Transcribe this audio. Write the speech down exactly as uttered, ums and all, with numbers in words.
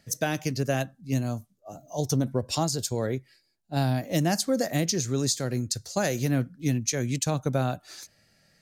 It's back into that, you know, uh, ultimate repository. Uh, and that's where the edge is really starting to play. You know, you know, Joe, you talk about